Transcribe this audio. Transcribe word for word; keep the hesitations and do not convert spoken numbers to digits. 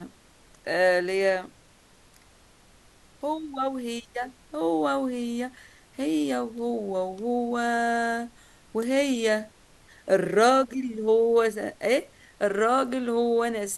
آه، اللي هي هو وهي، هو وهي، هي وهو وهو وهي. الراجل هو ز... ايه الراجل هو انا